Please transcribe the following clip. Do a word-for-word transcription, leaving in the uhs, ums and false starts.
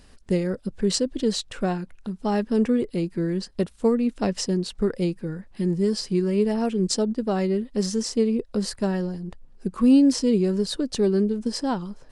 There, a precipitous tract of five hundred acres at forty-five cents per acre, and this he laid out and subdivided as the city of Skyland, the Queen City of the Switzerland of the South.